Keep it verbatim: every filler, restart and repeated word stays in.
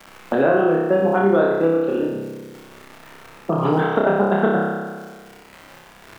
لا انا محتاج محامي بعد كده بكلمني.